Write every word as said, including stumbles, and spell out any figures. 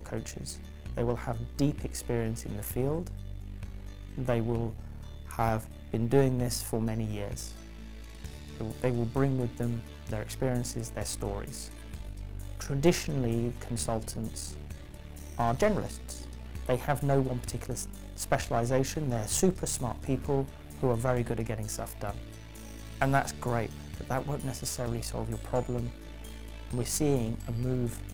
coaches. They will have deep experience in the field. They will have been doing this for many years. They will bring with them their experiences, their stories. Traditionally, consultants are generalists. They have no one particular specialisation. They're super smart people who are very good at getting stuff done. And that's great, but that won't necessarily solve your problem. We're seeing a move